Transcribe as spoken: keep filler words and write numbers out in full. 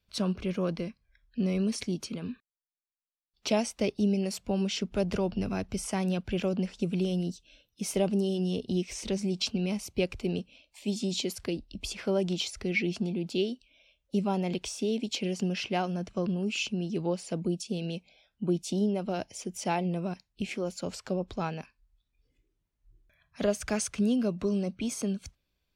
отцом природы, но и мыслителем. Часто именно с помощью подробного описания природных явлений и сравнения их с различными аспектами физической и психологической жизни людей Иван Алексеевич размышлял над волнующими его событиями бытийного, социального и философского плана. Рассказ-книга был написан в